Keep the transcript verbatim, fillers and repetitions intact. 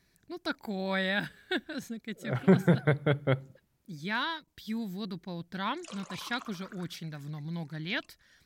Ну, такое. Закатил глаза. Я пью воду по утрам натощак уже очень давно, много лет.